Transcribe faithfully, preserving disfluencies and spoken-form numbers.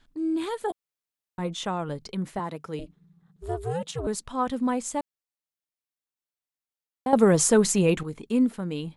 Never, cried Charlotte emphatically. The virtuous part of myself never associate with infamy.